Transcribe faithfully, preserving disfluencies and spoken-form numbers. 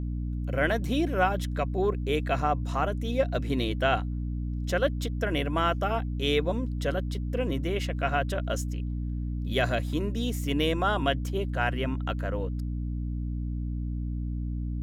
रणधीर् राज् कपूर् एकः भारतीय अभिनेता, चलच्चित्रनिर्माता एवं चलच्चित्रनिदेशकः च अस्ति, यः हिन्दी सिनेमा मध्ये कार्यम् अकरोत्।